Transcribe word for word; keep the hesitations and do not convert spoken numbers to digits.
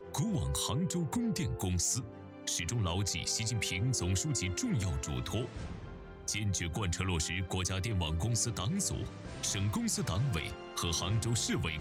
古往杭州供电公司始终牢记习近平总书记重要嘱托，坚决贯彻落实国家电网公司党组、省公司党委和杭州市委